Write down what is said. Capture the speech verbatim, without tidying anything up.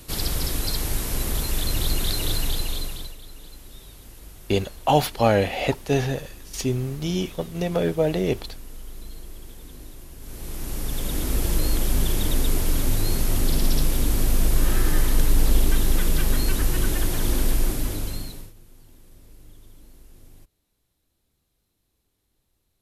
Den Aufprall hätte sie nie und nimmer überlebt.